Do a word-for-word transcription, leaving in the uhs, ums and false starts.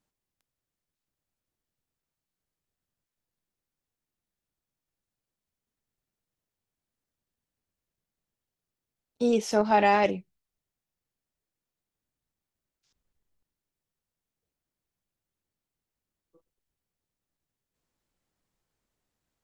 Isso, é o Harari.